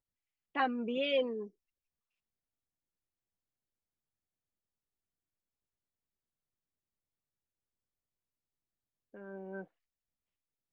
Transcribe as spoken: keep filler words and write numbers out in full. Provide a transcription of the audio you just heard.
También, ah,